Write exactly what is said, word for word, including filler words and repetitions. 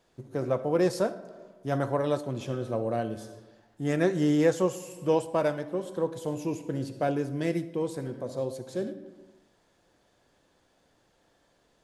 que es la pobreza, y a mejorar las condiciones laborales. Y, en el, y esos dos parámetros creo que son sus principales méritos en el pasado sexenio.